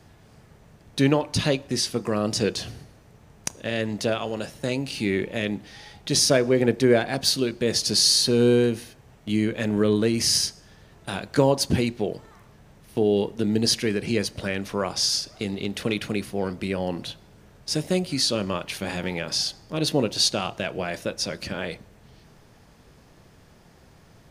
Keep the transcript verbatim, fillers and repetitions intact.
Do not take this for granted. And uh, I want to thank you and just say we're going to do our absolute best to serve you and release uh, God's people for the ministry that he has planned for us in, in twenty twenty-four and beyond. So thank you so much for having us. I just wanted to start that way, if that's okay.